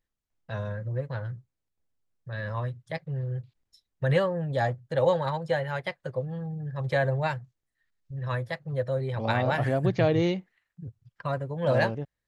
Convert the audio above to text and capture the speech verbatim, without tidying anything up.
À tôi biết mà. Mà thôi chắc, mà nếu giờ tôi đủ không mà không chơi thôi chắc tôi cũng không chơi luôn quá. Thôi chắc giờ tôi đi học bài Ủa, quá. thì ông cứ chơi đi. Thôi tôi cũng lười lắm. Ờ,